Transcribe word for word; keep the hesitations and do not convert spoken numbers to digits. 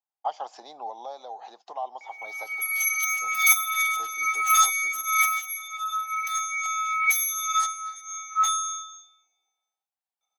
عشر سنين والله لو حلفت له على المصحف ما يصدق. انت انت انت كويس ان انت قلت الخطه دي.